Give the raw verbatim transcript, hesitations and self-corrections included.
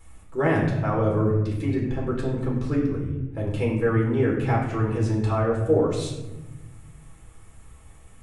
Grant, however, defeated Pemberton completely and came very near capturing his entire force.